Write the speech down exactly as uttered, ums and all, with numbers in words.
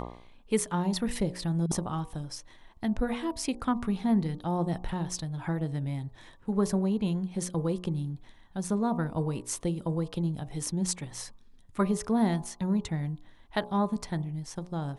His eyes were fixed on those of Athos, and perhaps he comprehended all that passed in the heart of the man who was awaiting his awakening as the lover awaits the awakening of his mistress, for his glance, in return, had all the tenderness of love.